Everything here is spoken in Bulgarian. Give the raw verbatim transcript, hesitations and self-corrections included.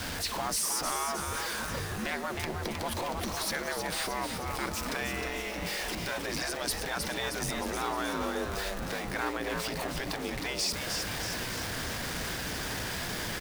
клас. Бяхме по-скоро професионални в партите и да, да излизаме с приятели, да забавляваме, да, да играме някакви компютърни игри.